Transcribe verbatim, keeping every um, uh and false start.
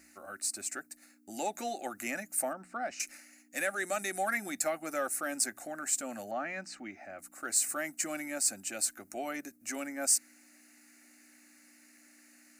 Arts District, local, organic, farm fresh. And every Monday morning, we talk with our friends at Cornerstone Alliance. We have Chris Frank joining us and Jessica Boyd joining us.